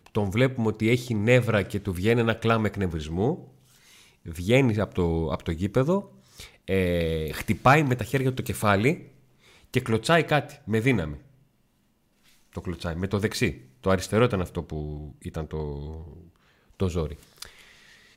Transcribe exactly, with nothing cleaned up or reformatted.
τον βλέπουμε ότι έχει νεύρα και του βγαίνει ένα κλάμα εκνευρισμού, βγαίνει από το, από το γήπεδο, ε, χτυπάει με τα χέρια του το κεφάλι και κλωτσάει κάτι με δύναμη. Το κλωτσάει με το δεξί. Το αριστερό ήταν αυτό που ήταν το, το ζόρι.